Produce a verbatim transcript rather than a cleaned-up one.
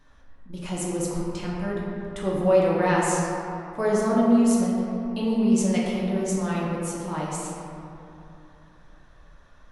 Because he was quick-tempered, to avoid arrest, for his own amusement, any reason that came to his mind would suffice.